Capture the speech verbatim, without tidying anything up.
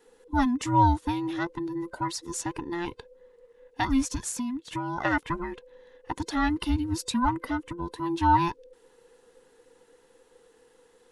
One droll thing happened in the course of the second night. At least it seemed droll afterward. At the time, Katie was too uncomfortable to enjoy it.